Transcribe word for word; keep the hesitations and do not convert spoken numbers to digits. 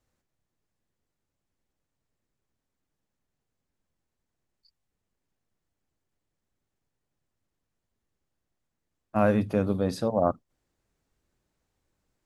Ah, eu entendo bem seu lado.